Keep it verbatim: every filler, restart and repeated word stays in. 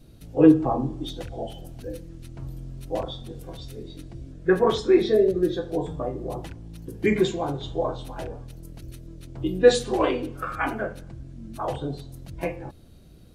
Oil palm is the cause of death. Forest deforestation. Deforestation in Indonesia caused by one. The biggest one is forest fire. It destroys one hundred thousand hectares.